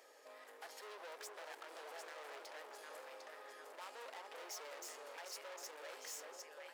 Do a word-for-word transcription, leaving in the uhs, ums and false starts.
of three works that are on the Western Mountain: Marble and glaciers, icebergs and lakes.